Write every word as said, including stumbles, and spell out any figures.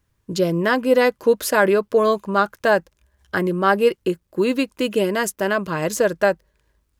जेन्ना गिरायक खूब साडयो पळोवंक मागतात आनी मागीर एक्कूय विकती घेनासतना भायर सरतात,